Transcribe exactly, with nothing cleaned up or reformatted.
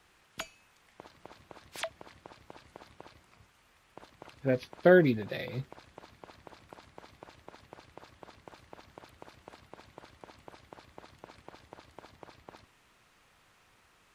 That's thirty today.